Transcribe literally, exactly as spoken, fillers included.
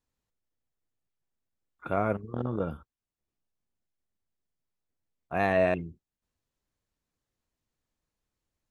Caramba. É,